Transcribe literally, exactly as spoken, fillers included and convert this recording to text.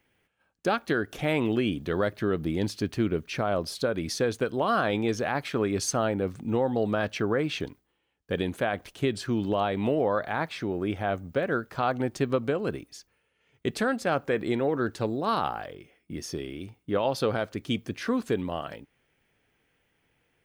Doctor Kang Lee, director of the Institute of Child Study, says that lying is actually a sign of normal maturation, that in fact kids who lie more actually have better cognitive abilities. It turns out that in order to lie, you see, you also have to keep the truth in mind.